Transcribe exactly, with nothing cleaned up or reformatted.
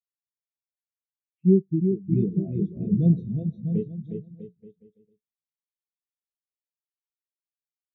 Few people realize the immense benefits